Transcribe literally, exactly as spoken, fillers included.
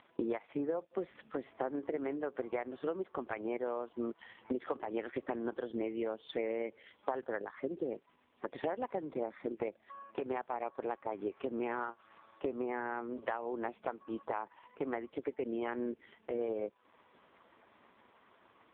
Y ha sido pues pues tan tremendo, pero ya no solo mis compañeros, mis compañeros que están en otros medios, eh, tal, pero la gente, ¿tú sabes la cantidad de gente que me ha parado por la calle, que me ha que me ha dado una estampita, que me ha dicho que tenían... Eh,